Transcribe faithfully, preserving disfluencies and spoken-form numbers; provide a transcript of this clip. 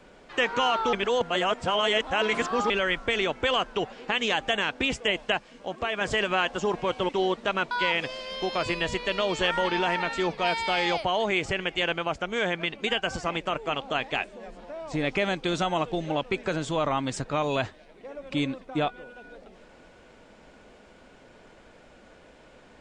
Kaatuu Oba ja Hatsala ja Hällikis Millerin peli on pelattu. Hän jää tänään pisteittä. On päivän selvää, että suurpojottelu tuu tämän jälkeen. Kuka sinne sitten nousee Boudin lähimmäksi uhkaajaksi tai jopa ohi, sen me tiedämme vasta myöhemmin. Mitä tässä Sami tarkkaan ottaen käy? Siinä keventyy samalla kummulla pikkasen suoraan, missä Kallekin ja